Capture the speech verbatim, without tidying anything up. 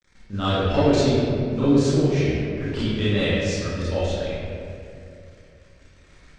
Neither policy nor misfortune could keep Linnaeus from his botany.